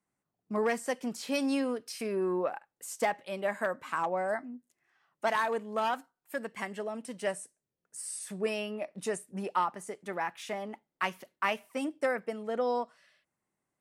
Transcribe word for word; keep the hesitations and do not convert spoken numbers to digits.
Marissa continue to step into her power, but I would love for the pendulum to just swing just the opposite direction. I th- I think there have been little